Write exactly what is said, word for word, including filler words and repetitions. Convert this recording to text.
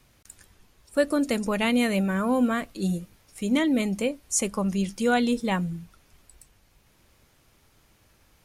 Fue contemporánea de Mahoma y, finalmente, se convirtió al Islam.